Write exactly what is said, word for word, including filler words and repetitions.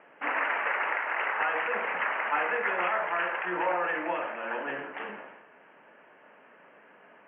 I think, I think in our hearts you already won, Naomi.